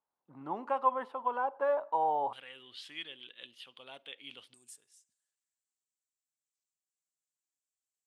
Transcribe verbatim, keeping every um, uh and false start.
¿Nunca comer chocolate o reducir el, el chocolate y los dulces?